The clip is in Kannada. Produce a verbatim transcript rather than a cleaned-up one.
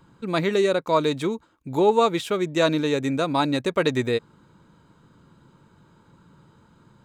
ಮಹಿಳೆಯರ ಕಾಲೇಜು ಗೋವಾ ವಿಶ್ವವಿದ್ಯಾನಿಲಯದಿಂದ ಮಾನ್ಯತೆ ಪಡೆದಿದೆ.